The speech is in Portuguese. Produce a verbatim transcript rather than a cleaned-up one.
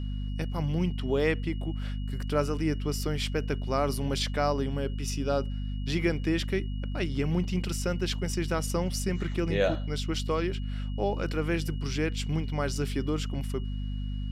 é pá, muito épico, que, que traz ali atuações espetaculares, uma escala e uma epicidade gigantesca, epá, e é muito interessante as sequências de ação sempre que ele yeah. incute nas suas histórias, ou através de projetos muito mais desafiadores, como foi